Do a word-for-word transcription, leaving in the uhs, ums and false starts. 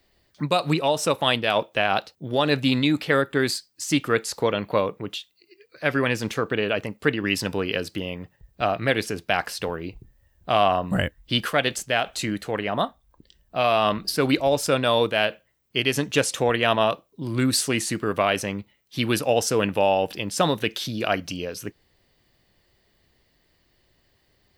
But we also find out that one of the new character's secrets, quote unquote, which everyone has interpreted, I think, pretty reasonably as being uh, Merusa's backstory. Um, right. He credits that to Toriyama. Um, so we also know that it isn't just Toriyama loosely supervising. He was also involved in some of the key ideas. The